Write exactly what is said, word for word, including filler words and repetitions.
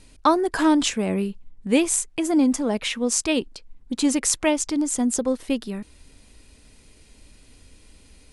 On the contrary, this is an intellectual state, which is expressed in a sensible figure.